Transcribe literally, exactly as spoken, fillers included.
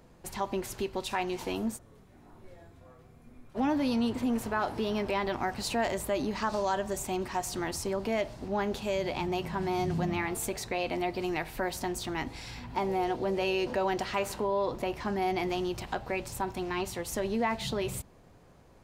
helping people try new things. One of the unique things about being in band and orchestra is that you have a lot of the same customers. So you'll get one kid and they come in when they're in sixth grade and they're getting their first instrument. And then when they go into high school, they come in and they need to upgrade to something nicer. So you actually